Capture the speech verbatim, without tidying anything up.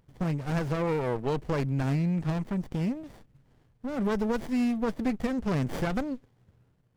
playing has or will play nine conference games. What, what's the what's the Big Ten playing? Seven?